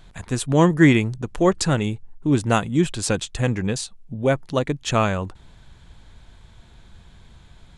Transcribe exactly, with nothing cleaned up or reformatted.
At this warm greeting, the poor tunny, who was not used to such tenderness, wept like a child.